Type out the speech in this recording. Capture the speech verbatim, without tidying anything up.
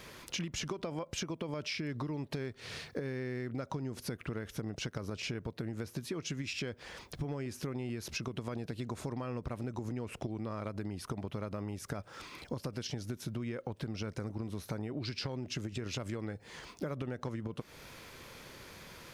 Czyli przygotowa- przygotować grunty na koniówce, które chcemy przekazać pod tę inwestycję. Oczywiście po mojej stronie jest przygotowanie takiego formalno-prawnego wniosku na Radę Miejską, bo to Rada Miejska ostatecznie zdecyduje o tym, że ten grunt zostanie użyczony czy wydzierżawiony Radomiakowi, bo to